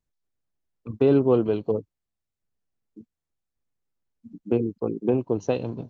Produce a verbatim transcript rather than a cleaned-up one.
बिल्कुल बिल्कुल बिल्कुल बिल्कुल सही।